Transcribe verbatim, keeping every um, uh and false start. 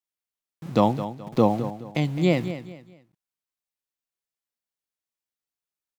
Dong, dong, and yen.